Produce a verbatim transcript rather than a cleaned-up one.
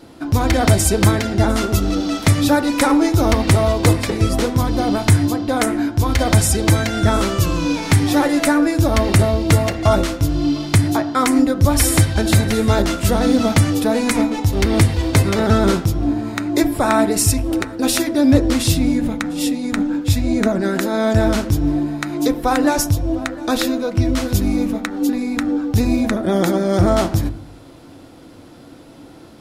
Murderer, say man down. Shawty, can we go, go, go? Please, the murderer, murderer, murderer, say man down. Shawty, can we go, go, go? I, I am the boss, and she be my driver, driver. Uh, uh. If I dey sick, now she dey make me shiver, shiver, shiver, na na na. If I lost, now she go give me liver, liver, liver. Uh, uh.